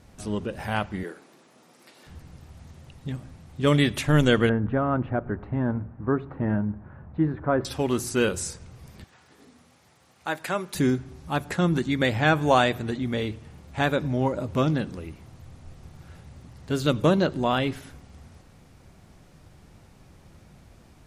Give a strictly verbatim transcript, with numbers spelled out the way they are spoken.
a little bit happier. You know, you don't need to turn there, but in John chapter ten, verse ten, Jesus Christ told us this: I've come to, I've come that you may have life and that you may have it more abundantly. Does an abundant life